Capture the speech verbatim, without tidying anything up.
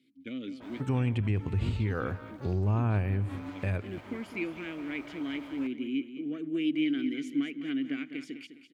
We're going to be able to hear live at... And of course, the Ohio Right to Life weighed in, weighed in on this. Mike Gonadakis